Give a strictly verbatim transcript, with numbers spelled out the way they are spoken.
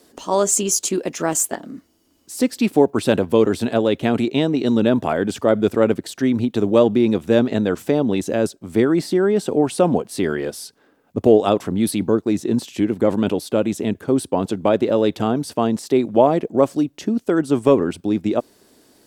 policies to address them. sixty-four percent of voters in L A County and the Inland Empire describe the threat of extreme heat to the well-being of them and their families as very serious or somewhat serious. The poll out from U C Berkeley's Institute of Governmental Studies and co-sponsored by the L A Times finds statewide roughly two-thirds of voters believe the